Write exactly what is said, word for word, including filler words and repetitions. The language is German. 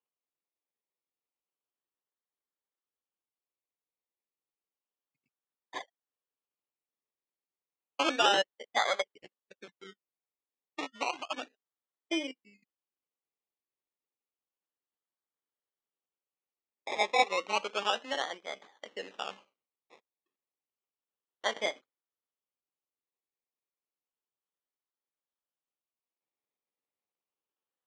Oh nein. Wir haben geholfen oder Antwort? Auf jeden Fall. Okay.